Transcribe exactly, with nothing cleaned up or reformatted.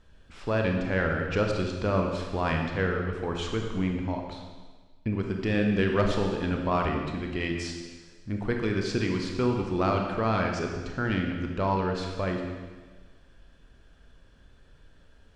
fled in terror just as doves fly in terror before swift-winged hawks. And with a din they rustled in a body to the gates, and quickly the city was filled with loud cries at the turning of the dolorous fight.